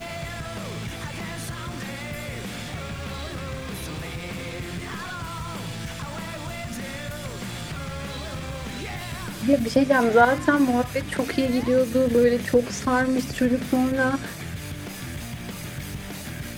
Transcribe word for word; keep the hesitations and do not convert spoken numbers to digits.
Ya bir şey diyeceğim, zaten muhabbet çok iyi gidiyordu. Böyle çok sarmış çocuk sonra.